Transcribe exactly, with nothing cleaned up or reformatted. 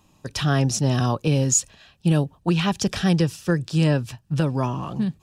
times now is, you know, we have to kind of forgive the wrong. Hmm.